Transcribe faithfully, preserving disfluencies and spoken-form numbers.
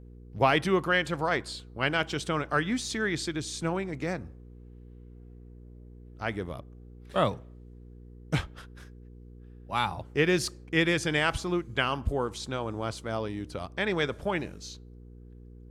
Why do a grant of rights? Why not just own it? Are you serious? It is snowing again. I give up. Bro. Wow. It is it is an absolute downpour of snow in West Valley, Utah. Anyway, the point is,